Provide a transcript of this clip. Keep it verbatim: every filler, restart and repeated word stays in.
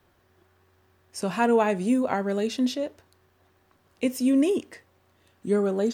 So how do I view our relationship? It's unique. Your relationship